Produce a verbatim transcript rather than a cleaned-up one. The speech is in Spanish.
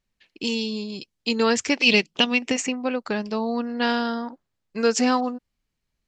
y, y no es que directamente esté involucrando una, no sea un